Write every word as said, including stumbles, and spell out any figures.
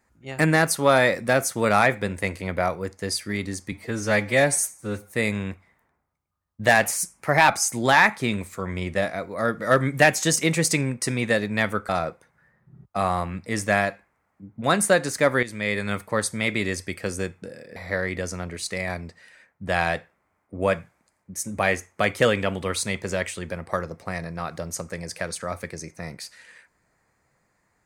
Yeah. And that's why, that's what I've been thinking about with this read, is because I guess the thing that's perhaps lacking for me, that or, or that's just interesting to me that it never came up, um, is that once that discovery is made, and of course maybe it is because that Harry doesn't understand that what by by killing Dumbledore, Snape has actually been a part of the plan and not done something as catastrophic as he thinks.